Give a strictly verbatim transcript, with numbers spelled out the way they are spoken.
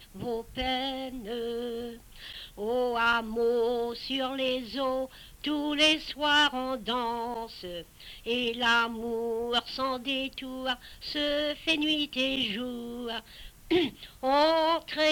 vos peines. Ô hameau sur les eaux, tous les soirs on danse, et l'amour sans détour se fait nuit et jour. On